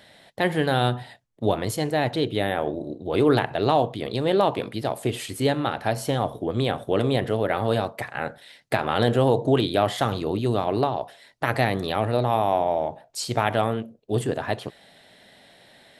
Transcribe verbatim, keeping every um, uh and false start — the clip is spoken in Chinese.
但是呢，我们现在这边呀，我我又懒得烙饼，因为烙饼比较费时间嘛。它先要和面，和了面之后，然后要擀，擀完了之后锅里要上油，又要烙。大概你要是烙七八张，我觉得还挺。